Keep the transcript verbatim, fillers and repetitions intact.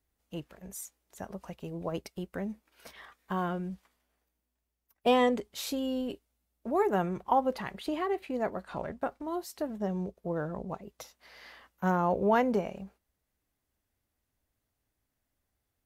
aprons. Does that look like a white apron? Um, and she wore them all the time. She had a few that were colored, but most of them were white. Uh, one day,